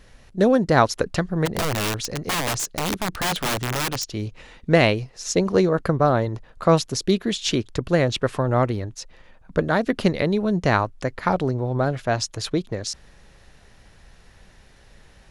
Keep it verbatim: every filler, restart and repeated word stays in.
No one doubts that temperament and nerves and illness and even praiseworthy modesty may, singly or combined, cause the speaker's cheek to blanch before an audience, but neither can anyone doubt that coddling will manifest this weakness.